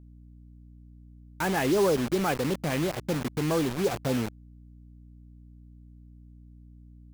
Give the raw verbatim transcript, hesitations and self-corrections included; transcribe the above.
ana yawan rigima da mutane akan bikin maulidi a Kano.